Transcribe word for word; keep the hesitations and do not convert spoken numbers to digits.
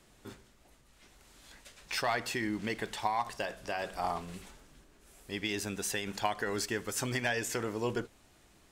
try to make a talk that, that um, maybe isn't the same talk I always give, but something that is sort of a little bit